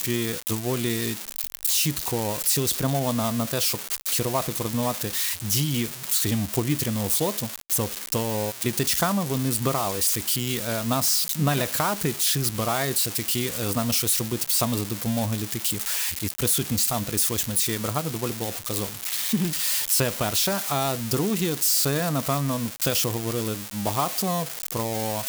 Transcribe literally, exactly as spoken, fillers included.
доволі чітко цілеспрямована на те, щоб керувати, координувати дії, скажімо, повітряного флоту. Тобто літачками вони збирались такі е, нас налякати, чи збираються такі е, з нами щось робити саме за допомогою літаків. І присутність там тридцять восьмої цієї бригади доволі була показова. Це перше. А друге, це, напевно, те, що говорили багато про